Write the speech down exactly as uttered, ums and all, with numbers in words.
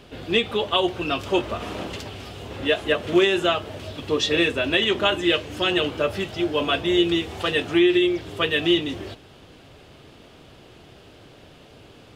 niko au kuna kopa ya, ya kuweza kutosheleza, na hiyo kazi ya kufanya utafiti wa madini, kufanya drilling, kufanya nini